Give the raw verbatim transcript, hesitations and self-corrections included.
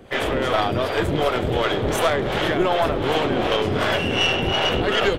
Nah, no, it's more than forty. It's like, we don't want to ruin it though, man. I can do